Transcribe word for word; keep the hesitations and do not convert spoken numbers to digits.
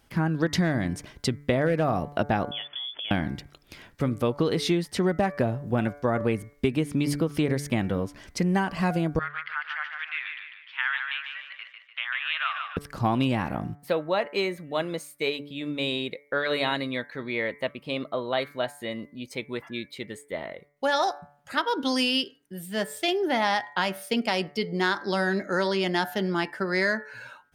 Khan returns to bear it all about learned. From vocal issues to Rebecca, one of Broadway's biggest musical theater scandals, to not having a Broadway contract renewed, Karen Mason is bearing it all with Call Me Adam. So what is one mistake you made early on in your career that became a life lesson you take with you to this day? Well, probably the thing that I think I did not learn early enough in my career